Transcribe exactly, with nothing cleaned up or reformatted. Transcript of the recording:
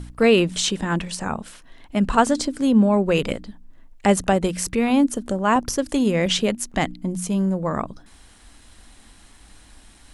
grave she found herself, and positively more weighted, as by the experience of the lapse of the years she had spent in seeing the world.